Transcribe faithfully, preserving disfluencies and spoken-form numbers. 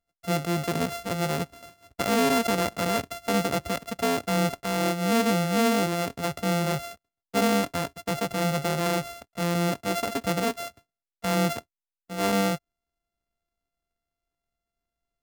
lebih jelas lagi dari soalnya anak-anak menjadi praktikal and uh, maybe now working with women at social transgender and all sorts of projects and one